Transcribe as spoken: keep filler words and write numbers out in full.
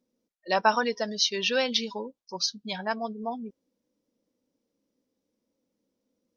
La parole est à Monsieur Joël Giraud, pour soutenir l'amendement numéro